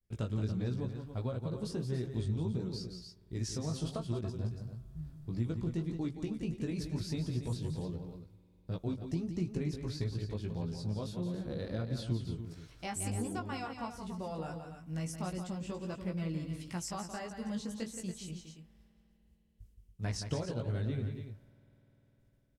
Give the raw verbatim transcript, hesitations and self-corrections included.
Libertadores mesmo. Agora, quando você vê os números, eles são assustadores, né? O Liverpool teve oitenta e três por cento de posse de bola. oitenta e três por cento de posse de bola. Esse negócio é, é absurdo. É a segunda maior posse de bola na história de um jogo da Premier League. Fica só atrás do Manchester City. Na história da Premier League?